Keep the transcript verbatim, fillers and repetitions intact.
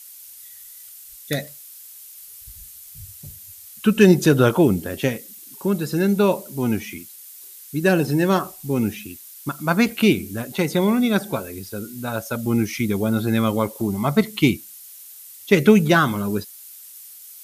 Cioè, tutto è iniziato da Conte, cioè Conte se ne andò, buone uscite, Vidal se ne va, buone uscite. Ma, ma perché? Cioè, siamo l'unica squadra che sta, dà sta buona uscita quando se ne va qualcuno, ma perché? Cioè, togliamola questa